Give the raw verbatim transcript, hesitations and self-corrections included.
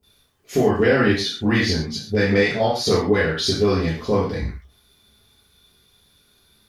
For various reasons, they may also wear civilian clothing.